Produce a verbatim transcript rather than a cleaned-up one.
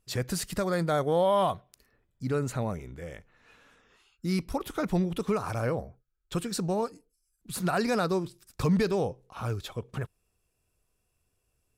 제트스키 타고 다닌다고 이런 상황인데 이 포르투갈 본국도 그걸 알아요. 저쪽에서 뭐 무슨 난리가 나도 덤벼도 아유 저걸 그냥